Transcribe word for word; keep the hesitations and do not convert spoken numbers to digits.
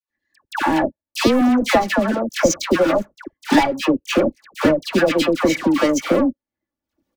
আর এই মুহূর্তে আসা হলো ফেস্টিভ্যাল অফ লাইট দেখতে, ওরা কিভাবে ডেকোরেশন করেছে।